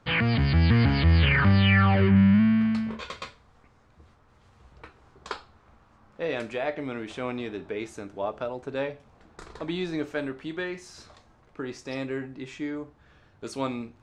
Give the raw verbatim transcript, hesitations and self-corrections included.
Hey, I'm Jack. I'm going to be showing you the bass synth wah pedal today. I'll be using a Fender P-Bass, pretty standard issue. This one